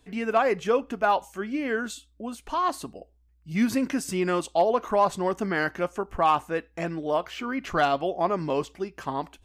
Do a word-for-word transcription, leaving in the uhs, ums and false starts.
The idea that I had joked about for years was possible. Using casinos all across North America for profit and luxury travel on a mostly comped